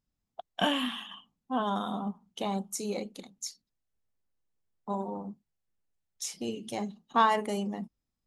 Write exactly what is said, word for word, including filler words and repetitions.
हाँ, कैची है कैची। ओ, ठीक है, हार गई मैं।